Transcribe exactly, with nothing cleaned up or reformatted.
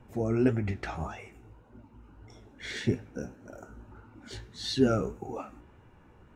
for a limited time. So,